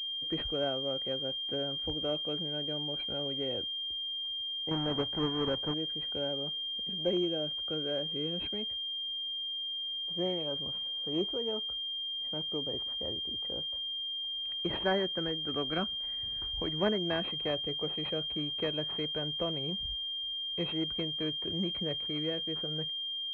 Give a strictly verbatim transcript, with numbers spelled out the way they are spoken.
Iskolával kezdett foglalkozni nagyon most, mert ugye én megyek jövőre a középiskolába, és beiratkozás, ilyesmik. Az lényeg az most, hogy itt vagyok, és megpróbáljuk a Scary Teacher-t. És rájöttem egy dologra, hogy van egy másik játékos is, aki kérlek szépen Tani, és egyébként őt Nicknek hívják, viszont